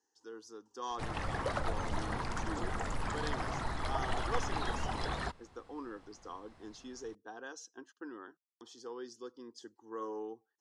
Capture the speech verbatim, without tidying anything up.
There's a dog. But anyways, uh, Leslie is the owner of this dog, and she is a badass entrepreneur. She's always looking to grow